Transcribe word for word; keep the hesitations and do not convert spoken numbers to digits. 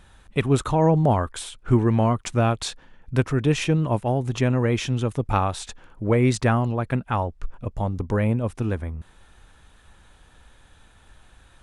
It was Karl Marx who remarked that the tradition of all the generations of the past weighs down like an Alp upon the brain of the living.